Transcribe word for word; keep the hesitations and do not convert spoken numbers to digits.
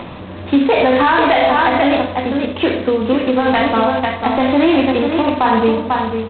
He said the current platform actually is cute to do even better, especially with its crowdfunding.